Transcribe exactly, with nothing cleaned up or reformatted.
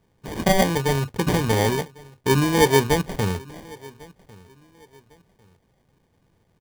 saint Madame Tournanel au numéro vingt-cinq.